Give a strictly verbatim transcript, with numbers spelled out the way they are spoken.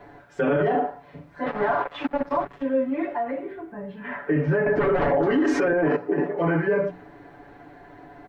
Ça va bien? Très bien, je suis contente, je suis revenue avec le chauffage. Exactement, oui, on a vu un petit